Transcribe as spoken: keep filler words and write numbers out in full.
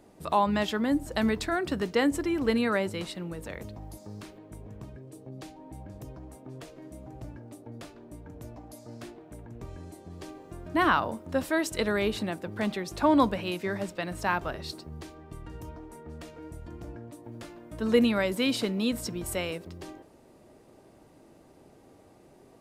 all measurements and return to the Density Linearization wizard. Now, the first iteration of the printer's tonal behavior has been established. The linearization needs to be saved.